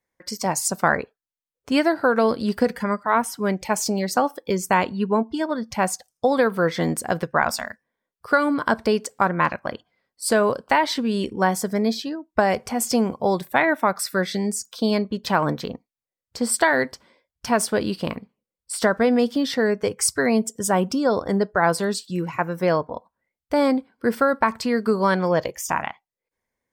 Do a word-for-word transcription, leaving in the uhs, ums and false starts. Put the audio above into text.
to test Safari. The other hurdle you could come across when testing yourself is that you won't be able to test older versions of the browser. Chrome updates automatically, so that should be less of an issue, but testing old Firefox versions can be challenging. To start, test what you can. Start by making sure the experience is ideal in the browsers you have available. Then refer back to your Google Analytics data.